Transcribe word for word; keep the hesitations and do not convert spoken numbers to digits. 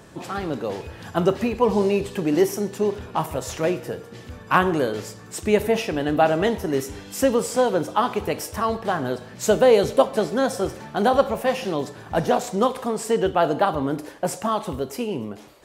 Time ago, and the people who need to be listened to are frustrated. Anglers, spear fishermen, environmentalists, civil servants, architects, town planners, surveyors, doctors, nurses and other professionals are just not considered by the government as part of the team.